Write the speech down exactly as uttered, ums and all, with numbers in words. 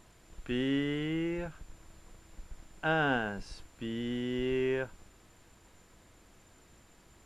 inspire,